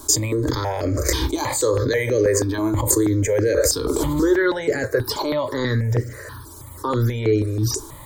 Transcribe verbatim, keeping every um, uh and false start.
listening. Um, yeah, so there you go, ladies and gentlemen. Hopefully you enjoyed the episode. Literally at the tail end of the eighties.